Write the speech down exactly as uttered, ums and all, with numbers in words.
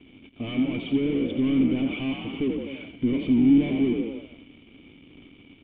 Um, I swear it's grown about half a foot. We've got some lovely